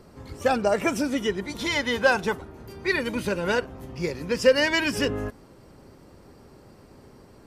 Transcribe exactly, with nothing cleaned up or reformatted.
Sen de akılsızlık edip iki hediye de harcama. Birini bu sene ver, diğerini de seneye verirsin.